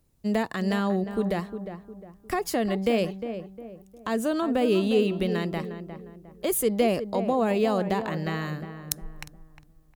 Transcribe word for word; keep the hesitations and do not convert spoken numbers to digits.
nda ana okuda kacha no de azono be ye ye benada ese de ogboware ya oda ana